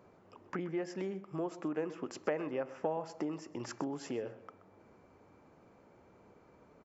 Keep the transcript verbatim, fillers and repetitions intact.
Previously, most students would spend their four stints in schools here.